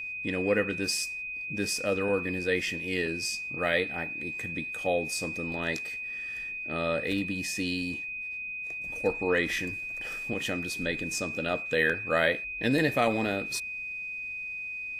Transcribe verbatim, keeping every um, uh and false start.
you know, whatever this this other organization is, right? I, it could be called something like uh, A B C Corporation, which I'm just making something up there, right? And then if I want to